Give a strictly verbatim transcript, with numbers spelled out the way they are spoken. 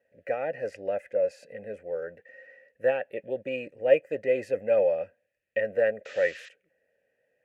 God has left us in his word that it will be like the days of Noah and then Christ.